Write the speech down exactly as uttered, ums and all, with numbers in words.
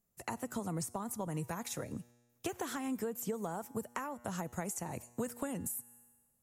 ethical and responsible manufacturing. Get the high-end goods you'll love without the high price tag with Quince.